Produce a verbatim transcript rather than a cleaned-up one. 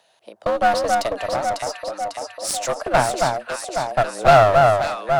He pulled out his tender, struck it out, and lo,